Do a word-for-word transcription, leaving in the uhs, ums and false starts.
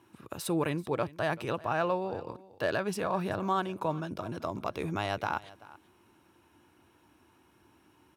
suurin pudottajakilpailu televisio-ohjelmaa, niin kommentoin, että onpa tyhmä ja tää